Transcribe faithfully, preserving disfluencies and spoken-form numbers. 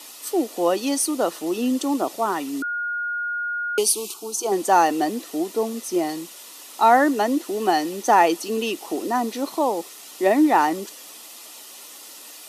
复活耶稣的福音中的话语。耶稣出现在门徒中间，而门徒们在经历苦难之后，仍然